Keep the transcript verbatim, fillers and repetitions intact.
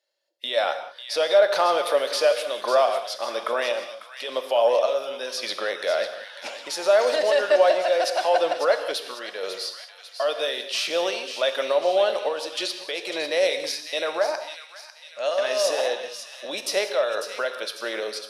Yeah. So I got a comment from Exceptional Grogs on the gram. Give him a follow. Other than this, he's a great guy. He says, I always wondered why you guys call them breakfast burritos. Are they chili like a normal one, or is it just bacon and eggs in a wrap? Oh. And I said, we take our breakfast burritos